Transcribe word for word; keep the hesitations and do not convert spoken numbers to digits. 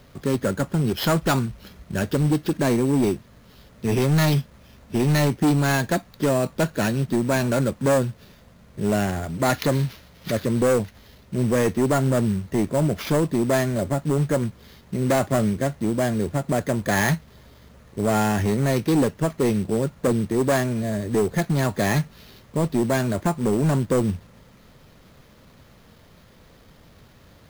cái trợ cấp thất nghiệp sáu trăm đã chấm dứt trước đây đó quý vị. Thì hiện nay hiện nay FEMA cấp cho tất cả những tiểu bang đã nộp đơn là ba trăm đô. Nhưng về tiểu bang mình thì có một số tiểu bang là phát bốn trăm, nhưng đa phần các tiểu bang đều phát ba trăm cả. Và hiện nay cái lịch phát tiền của từng tiểu bang đều khác nhau cả. Có tiểu bang là phát đủ năm tuần,